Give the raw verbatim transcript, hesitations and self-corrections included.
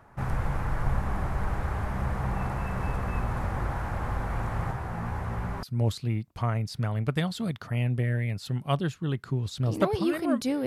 It's mostly pine smelling, but they also had cranberry and some others really cool smells. You know what you can do